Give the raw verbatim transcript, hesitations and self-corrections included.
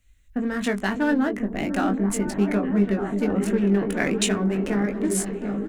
As a matter of fact, I like the Bear Garden since we got rid of two or three not very charming characters.